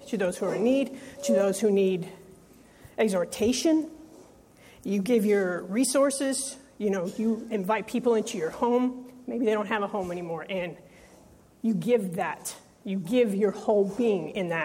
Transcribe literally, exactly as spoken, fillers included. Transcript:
to those who are in need, to those who need exhortation. You give your resources. You know, you invite people into your home. Maybe they don't have a home anymore, and you give that. You give your whole being in that.